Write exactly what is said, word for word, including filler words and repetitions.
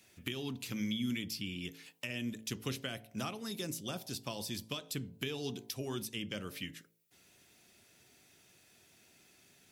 build community, and to push back not only against leftist policies, but to build towards a better future.